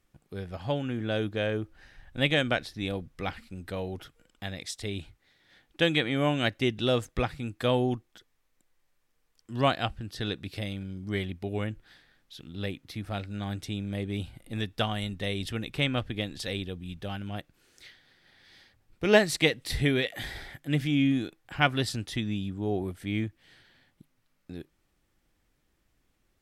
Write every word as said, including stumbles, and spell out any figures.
with a whole new logo, and they're going back to the old black and gold N X T. Don't get me wrong, I did love black and gold right up until it became really boring. So late two thousand nineteen, maybe, in the dying days when it came up against A E W Dynamite. But let's get to it. And if you have listened to the Raw review,